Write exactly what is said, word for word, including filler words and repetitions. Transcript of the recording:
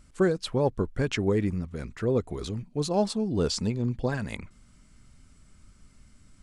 Fritz, while perpetuating the ventriloquism, was also listening and planning.